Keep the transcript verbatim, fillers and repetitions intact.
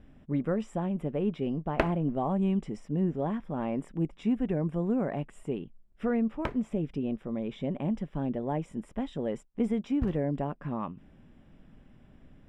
Reverse signs of aging by adding volume to smooth laugh lines with Juvederm Volure X C. For important safety information and to find a licensed specialist, visit Juvederm dot com.